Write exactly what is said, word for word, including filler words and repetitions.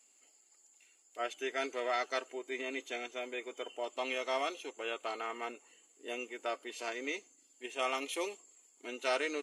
Pastikan bahwa akar putihnya ini jangan sampai ikut terpotong ya kawan, supaya tanaman yang kita pisah ini bisa langsung mencari nutrien